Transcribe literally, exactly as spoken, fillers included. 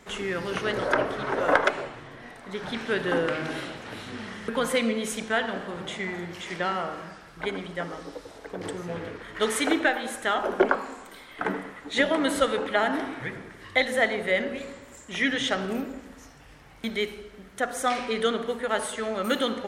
Tu rejoins notre équipe, euh, l'équipe de le conseil municipal, donc tu, tu l'as euh, bien évidemment, comme tout le monde. Donc Sylvie Pavlista, Jérôme Sauveplane, oui. Elsa Lévin, oui. Jules Chamou, il est absent et donne procuration, me donne procuration.